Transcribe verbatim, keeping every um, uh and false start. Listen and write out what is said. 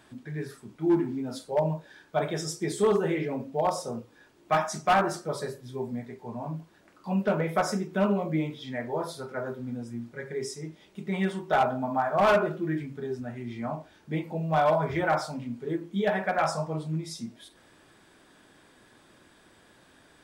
Empresas Futuro e Minas Forma, para que essas pessoas da região possam participar desse processo de desenvolvimento econômico, como também facilitando o ambiente de negócios através do Minas Livre para Crescer, que tem resultado em uma maior abertura de empresas na região, bem como maior geração de emprego e arrecadação para os municípios.